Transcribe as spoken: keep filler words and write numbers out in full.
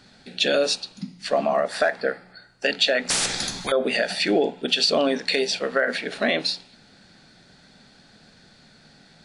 just from our effector that checks where we have fuel, which is only the case for very few frames.